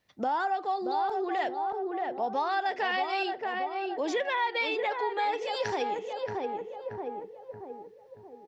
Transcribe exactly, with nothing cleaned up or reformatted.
بارك الله لك وبارك عليك وجمع بينكما في خير.